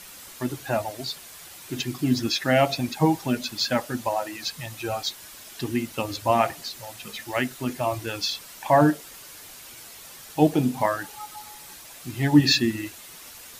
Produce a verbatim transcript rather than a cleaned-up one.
for the pedals, which includes the straps and toe clips as separate bodies, and just delete those bodies. So I'll just right click on this part, open part, and here we see